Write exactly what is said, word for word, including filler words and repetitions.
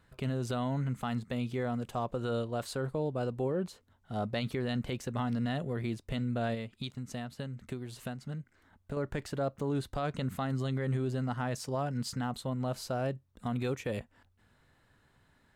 into the zone and finds Bankier on the top of the left circle by the boards. Uh, Bankier then takes it behind the net where he's pinned by Ethan Sampson, Cougars defenseman. Pillar picks it up, the loose puck, and finds Lindgren, who is in the high slot, and snaps one left side on Gauthier.